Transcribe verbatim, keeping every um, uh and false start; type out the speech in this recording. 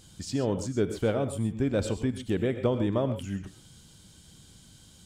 Ici, on dit de différentes unités de la Sûreté du Québec, dont des membres du